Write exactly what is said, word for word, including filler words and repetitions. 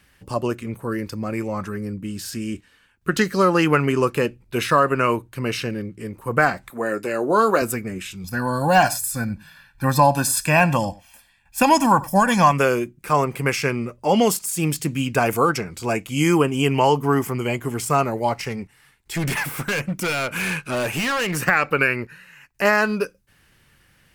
public inquiry into money laundering in B C, particularly when we look at the Charbonneau Commission in, in Quebec, where there were resignations, there were arrests, and there was all this scandal. Some of the reporting on the Cullen Commission almost seems to be divergent. Like you and Ian Mulgrew from the Vancouver Sun are watching two different uh, uh, hearings happening. And